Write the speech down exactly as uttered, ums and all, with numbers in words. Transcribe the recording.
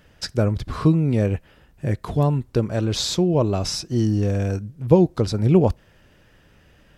där de typ sjunger eh, Quantum eller Solas i eh, vocalsen i låt.